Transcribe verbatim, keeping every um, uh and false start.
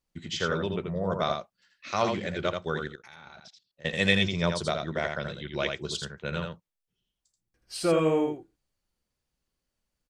you could share a little bit more about how you ended up where you're at, and, and anything else about your background that you'd like listeners to know. So